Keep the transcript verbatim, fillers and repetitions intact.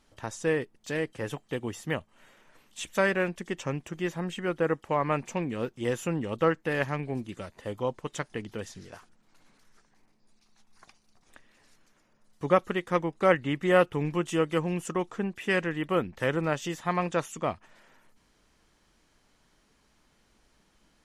닷새째 계속되고 있으며 십사일에는 특히 전투기 삼십여 대를 포함한 총 육십팔 대의 항공기가 대거 포착되기도 했습니다. 북아프리카 국가 리비아 동부 지역의 홍수로 큰 피해를 입은 데르나시 사망자 수가